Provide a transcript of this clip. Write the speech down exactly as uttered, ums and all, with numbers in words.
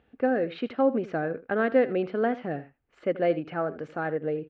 Go, she told me so, and I don't mean to let her," said Lady Tallant decidedly.